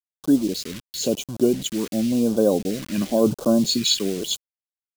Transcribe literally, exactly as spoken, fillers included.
Previously, such goods were only available in hard currency stores.